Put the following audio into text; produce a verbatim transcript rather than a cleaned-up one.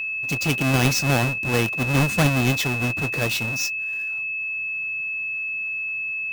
to take a nice long break with no financial repercussions.